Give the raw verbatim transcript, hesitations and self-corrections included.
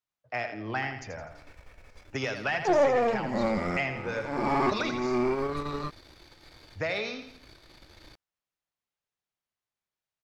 Atlanta, the Atlanta City Council, and the police. They